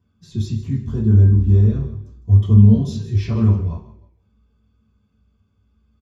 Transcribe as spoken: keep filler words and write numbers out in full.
se situe près de la Louvière, entre Mons et Charleroi.